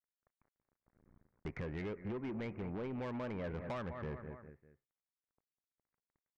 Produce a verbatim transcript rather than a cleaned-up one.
Because you're, you'll be making way more money as a pharmacist